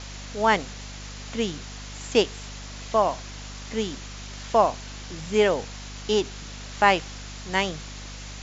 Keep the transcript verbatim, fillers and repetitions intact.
one, three, six, four, three, four, zero, eight, five, nine.